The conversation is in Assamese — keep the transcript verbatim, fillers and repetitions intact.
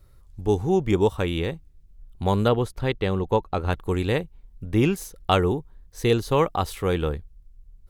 বহু ব্যৱসায়ীয়ে মন্দাৱস্থাই তেওঁলোকক আঘাত কৰিলে ডিলচ্ আৰু চেল্চৰ আশ্ৰয় লয়।